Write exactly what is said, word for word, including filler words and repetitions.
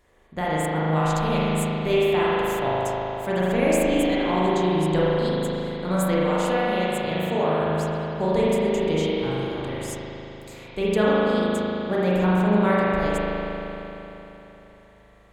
That is, unwashed hands, they found fault. For the Pharisees and all the Jews don't eat unless they wash their hands and forearms, holding to the tradition of the elders. They don't eat when they come from the marketplace